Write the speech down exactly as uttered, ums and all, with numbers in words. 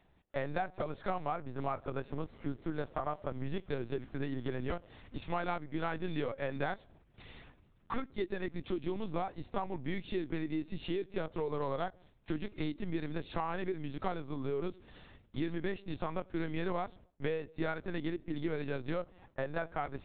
Ender Çalışkan var. Bizim arkadaşımız kültürle, sanatla, müzikle özellikle de ilgileniyor. İsmail abi günaydın diyor Ender. kırk yetenekli çocuğumuzla İstanbul Büyükşehir Belediyesi şehir tiyatroları olarak çocuk eğitim biriminde şahane bir müzikal hazırlıyoruz. yirmi beş Nisan'da premieri var ve ziyaretine gelip bilgi vereceğiz diyor Ender kardeşim.